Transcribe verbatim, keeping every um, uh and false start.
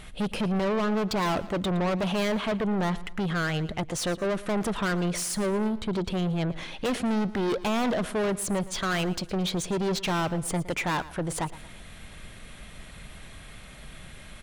He could no longer doubt that de Morbihan had been left behind at the Circle of Friends of Harmony solely to detain him, if need be, and afford Smith time to finish his hideous job and set the trap for the second.